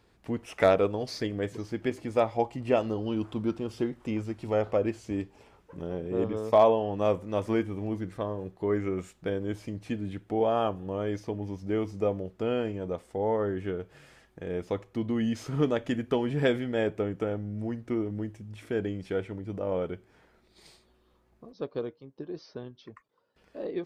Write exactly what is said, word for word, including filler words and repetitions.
Putz, cara, eu não sei, mas se você pesquisar rock de anão no YouTube, eu tenho certeza que vai aparecer. Né? Eles uhum. falam, nas, nas letras da música, eles falam coisas, né, nesse sentido de, pô, ah, nós somos os deuses da montanha, da forja, é, só que tudo isso naquele tom de heavy metal, então é muito, muito diferente, eu acho muito da hora. Nossa, cara, que interessante. É, eu